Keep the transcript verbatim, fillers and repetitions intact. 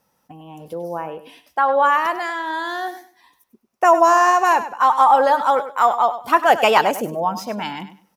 ยังไงด้วยแต่ว่านะแต่ว่าแบบเอาเอาเอาเรื่องเอาเอาเอาถ้าเกิดแกอยากได้สีม่วงใช่ไหม